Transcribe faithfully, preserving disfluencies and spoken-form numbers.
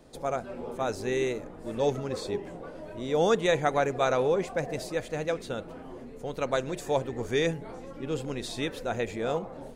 Para fazer o novo município. E onde é Jaguaribara hoje pertencia às terras de Alto Santo. Foi um trabalho muito forte do governo e dos municípios da região